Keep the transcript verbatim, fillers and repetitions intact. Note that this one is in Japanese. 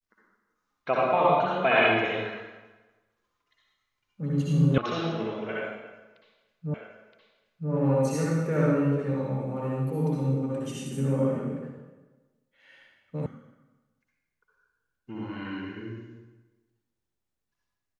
Gampang pengen.一問ももう、もう違ってはないけど、まあ、レインコートの方が適切ではあるよね。うん。